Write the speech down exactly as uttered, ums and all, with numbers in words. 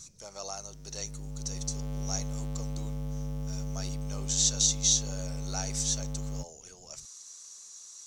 Ik ben wel aan het bedenken hoe ik het eventueel online ook kan doen. Uh, maar hypnose sessies uh, live zijn toch wel heel